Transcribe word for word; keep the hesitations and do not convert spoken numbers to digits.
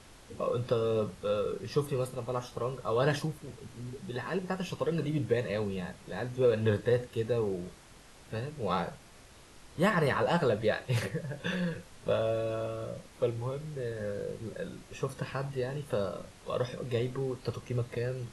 أو انت ب- شوفني مثلا بلعب شطرنج او انا اشوفه. العيال بتاعت الشطرنج دي بتبان قوي، يعني العيال بتبقى نردات كده و... فاهم وع- يعني على الاغلب يعني. ف... فالمهم، آه، ال- ال- شفت حد يعني، فاروح جايبه، انت تقييمك كام؟